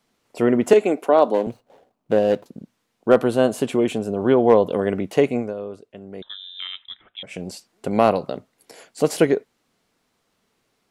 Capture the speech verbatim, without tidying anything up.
So we're going to be taking problems that represent situations in the real world, and we're going to be taking those and making questions to model them. So let's look at